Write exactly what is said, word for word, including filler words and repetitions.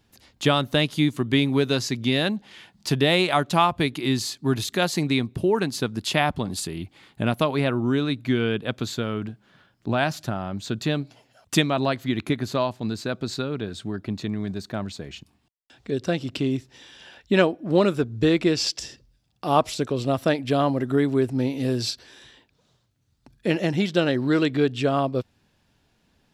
John, thank you for being with us again. Today, our topic is we're discussing the importance of the chaplaincy, and I thought we had a really good episode last time. So, Tim, Tim, I'd like for you to kick us off on this episode as we're continuing this conversation. Good. Thank you, Keith. You know, one of the biggest obstacles, and I think John would agree with me, is, and, and he's done a really good job of